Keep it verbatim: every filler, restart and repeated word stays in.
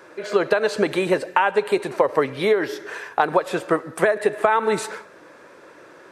Lord Dennis McGee has advocated for for years, and which has prevented families